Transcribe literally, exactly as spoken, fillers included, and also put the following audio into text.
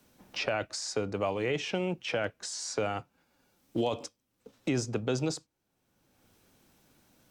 checks uh, the valuation, checks uh, what is the business